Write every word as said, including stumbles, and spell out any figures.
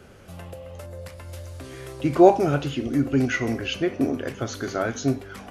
Die Gurken hatte ich im Übrigen schon geschnitten und etwas gesalzen